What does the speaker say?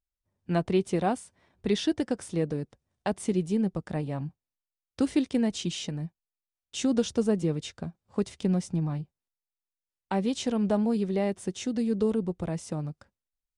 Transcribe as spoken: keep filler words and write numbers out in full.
На третий раз пришиты как следует, от середины по краям. Туфельки начищены. Чудо, что за девочка, хоть в кино снимай. А вечером домой является чудо-юдо рыба-поросенок.